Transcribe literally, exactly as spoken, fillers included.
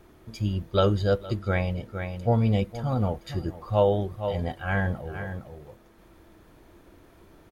He blows up the granite, forming a tunnel to the coal and the iron ore.